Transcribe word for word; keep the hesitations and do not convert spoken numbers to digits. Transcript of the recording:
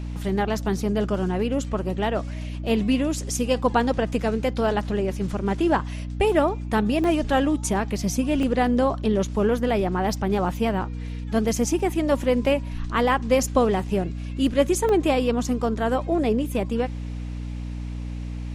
frenar la expansión del coronavirus, porque claro, el virus sigue copando prácticamente toda la actualidad informativa, pero también hay otra lucha que se sigue librando en los pueblos de la llamada España vaciada, donde se sigue haciendo frente a la despoblación, y precisamente ahí hemos encontrado una iniciativa